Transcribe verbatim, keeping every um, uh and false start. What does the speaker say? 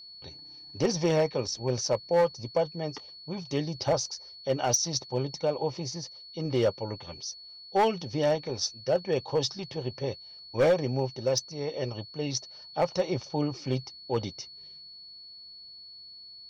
These vehicles will support departments with daily tasks and assist political offices in their programs. Old vehicles that were costly to repair were removed last year and replaced after a full fleet audit.